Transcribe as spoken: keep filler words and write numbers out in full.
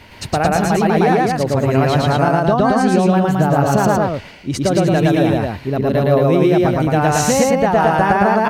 Esperança Maries, que oferirà la xerrada Dones i homes de la Sal, històries de vida. I la podreu veure a partir de les set de la tarda